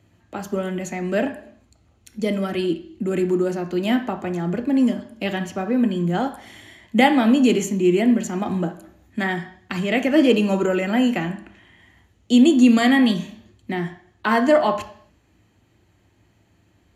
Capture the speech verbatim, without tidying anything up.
Pas bulan Desember, Januari dua ribu dua puluh satu-nya papanya Albert meninggal. Ya kan, si papi meninggal dan mami jadi sendirian bersama Mbak. Nah, akhirnya kita jadi ngobrolin lagi kan. Ini gimana nih? Nah, other option